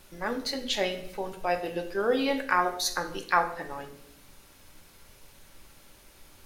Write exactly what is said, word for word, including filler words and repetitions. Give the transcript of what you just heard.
Mountain chain formed by the Ligurian Alps and the Apennine.